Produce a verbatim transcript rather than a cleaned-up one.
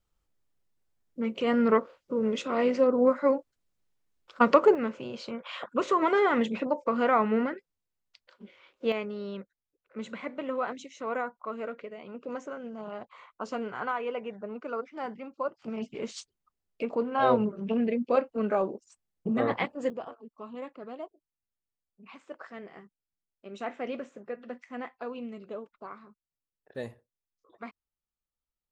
مكان روحته ومش عايزة أروحه، أعتقد ما فيش يعني. بُص، هو أنا مش باحب القاهرة عمومًا، يعني مش باحب اللي هو أمشي في شوارع القاهرة كده، يعني ممكن مثلًا آه، عشان أنا عيّلة جدًا، ممكن لو رُحنا دريم بارك ماشي قشطة، ياخدنا اه ونوديهم دريم بارك ونروّح، إنما اه أنزل بقى في القاهرة كبلد باحس بخنقة، يعني مش عارفة ليه بس بجد باتخنق أوي من الجو بتاعها. فاهم.